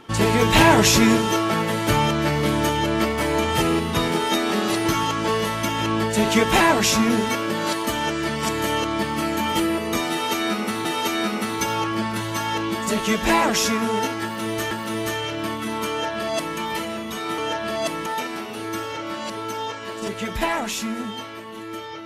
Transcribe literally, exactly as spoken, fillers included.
Take a parachute. Take your parachute. Take your parachute. Take your parachute.